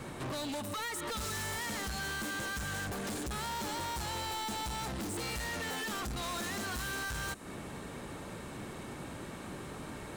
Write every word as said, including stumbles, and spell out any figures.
como faz com ela. Oh, se é melhor com ela.